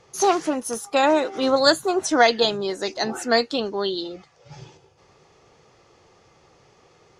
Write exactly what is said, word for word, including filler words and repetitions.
San Francisco, we were listening to reggae music and smoking weed.